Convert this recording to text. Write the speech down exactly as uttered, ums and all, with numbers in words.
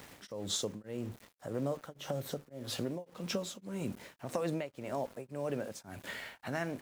controlled submarine. A remote controlled submarine. It's a remote controlled submarine. And I thought he was making it up. I ignored him at the time. And then